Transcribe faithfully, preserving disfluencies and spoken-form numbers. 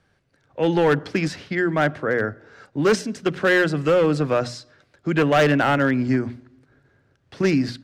O Lord, please hear my prayer. Listen to the prayers of those of us who delight in honoring you. Please